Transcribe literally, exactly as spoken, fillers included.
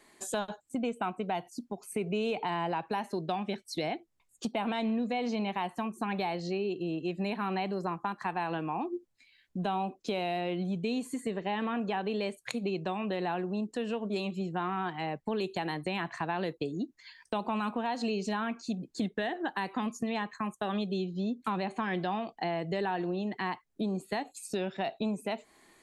sorti des sentiers battus pour céder à la place aux dons virtuels, ce qui permet à une nouvelle génération de s'engager et, et venir en aide aux enfants à travers le monde. Donc, euh, l'idée ici, c'est vraiment de garder l'esprit des dons de l'Halloween toujours bien vivant euh, pour les Canadiens à travers le pays. Donc, on encourage les gens qui, qui le peuvent à continuer à transformer des vies en versant un don euh, de l'Halloween à UNICEF sur UNICEF.